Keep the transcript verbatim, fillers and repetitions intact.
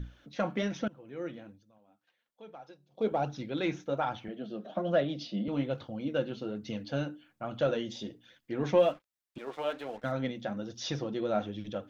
像编顺口溜一样，你知道吗？会把这会把几个类似的大学就是框在一起，用一个统一的就是简称，然后叫在一起。比如说，比如说就我刚刚跟你讲的这七所帝国大学就叫